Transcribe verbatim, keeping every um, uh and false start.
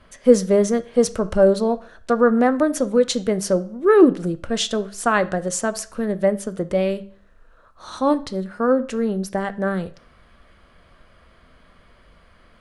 His visit, his proposal, the remembrance of which had been so rudely pushed aside by the subsequent events of the day, haunted her dreams that night.